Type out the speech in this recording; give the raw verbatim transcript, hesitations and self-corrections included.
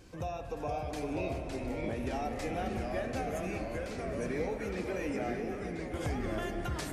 ਦਾ ਤਬਾਰ ਨਹੀਂ ਮੈਂ ਯਾਰ ਜਿਨ੍ਹਾਂ ਨੂੰ ਕਹਿੰਦਾ ਸੀ ਮੇਰੇ ਉਹ ਵੀ ਨਿਕਲੇ ਯਾਰ